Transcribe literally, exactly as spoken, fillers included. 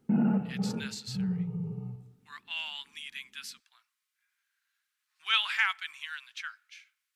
It's necessary. We're all needing discipline. Will happen here in the church.